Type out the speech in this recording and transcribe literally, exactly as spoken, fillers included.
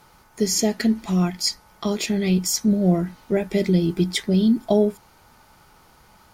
The second part alternates more rapidly between all.